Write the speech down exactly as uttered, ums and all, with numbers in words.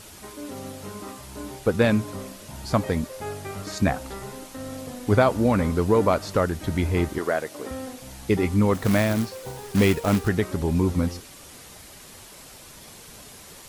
But then, something snapped. Without warning, the robot started to behave erratically. It ignored commands, made unpredictable movements,